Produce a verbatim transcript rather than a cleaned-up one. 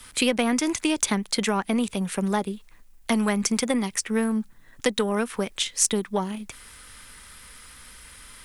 She abandoned the attempt to draw anything from Letty, and went into the next room, the door of which stood wide.